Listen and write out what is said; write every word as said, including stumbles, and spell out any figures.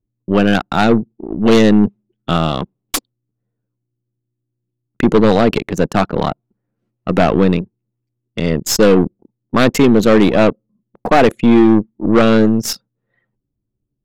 when I when uh, people don't like it because I talk a lot about winning. And so my team was already up quite a few runs